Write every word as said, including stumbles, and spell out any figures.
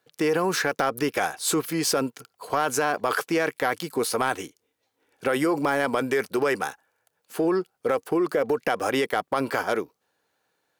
तेह्रौँ शताब्दीका सुफी सन्त ख्वाजा बख्तियार काकीको समाधि र योगमाया मन्दिर दुवैमा फूल र फूलका बुट्टा भरिएका पङ्खाहरू